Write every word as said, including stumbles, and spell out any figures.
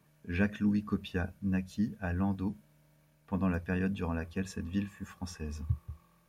Jacques-Louis Coppiat naquit à Landau pendant la période durant laquelle cette ville fut française.